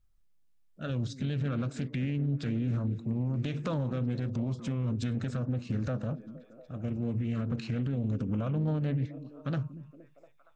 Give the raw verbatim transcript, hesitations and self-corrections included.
अरे उसके लिए फिर अलग से टीम चाहिए हमको। देखता हूँ अगर मेरे दोस्त जो जिनके साथ मैं खेलता था, अगर वो अभी यहाँ पे खेल रहे होंगे तो बुला लूंगा उन्हें भी, है ना।